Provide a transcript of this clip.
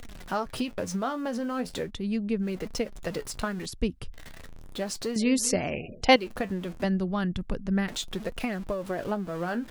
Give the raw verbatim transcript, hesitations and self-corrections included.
I'll keep as mum as an oyster till you give me the tip that it's time to speak. Just as you say, Teddy couldn't have been the one to put the match to the camp over at Lumber Run,